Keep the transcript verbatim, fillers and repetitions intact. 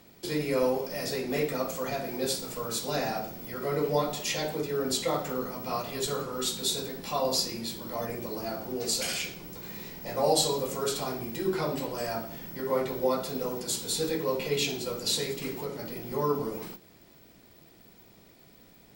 Video as a makeup for having missed the first lab. You're going to want to check with your instructor about his or her specific policies regarding the lab rule section. And also, the first time you do come to lab, you're going to want to note the specific locations of the safety equipment in your room.